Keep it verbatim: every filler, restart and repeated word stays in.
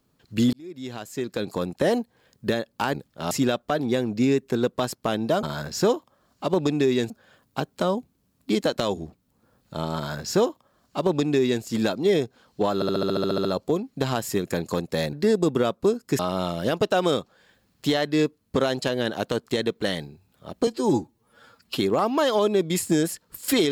bila dihasilkan konten dan ada uh, silapan yang dia terlepas pandang. Uh, so, apa benda yang atau dia tak tahu. Uh, so, apa benda yang silapnya walaupun dah hasilkan konten. Ada beberapa kes- uh, yang pertama, tiada perancangan atau tiada plan. Apa tu? Okay, ramai owner business fail